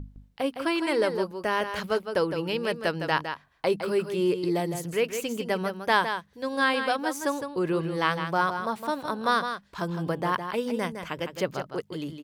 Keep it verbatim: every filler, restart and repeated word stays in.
ꯑꯩꯈꯣꯏꯅ ꯂꯧꯕꯨꯛꯇ ꯊꯕꯛ ꯇꯧꯔꯤꯉꯩ ꯃꯇꯝꯗ ꯑꯩꯈꯣꯏꯒꯤ ꯂꯟꯆ ꯕ꯭ꯔꯦꯛꯁꯤꯡꯒꯤꯗꯃꯛꯇ ꯅꯨꯡꯉꯥꯏꯕ ꯑꯃꯁꯨꯡ ꯎꯔꯨꯝ ꯂꯥꯡꯕ ꯃꯐꯝ ꯑꯃ ꯐꯪꯕꯗ ꯑꯩꯅ ꯊꯥꯒꯠꯆꯕ ꯎꯠꯂꯤ꯫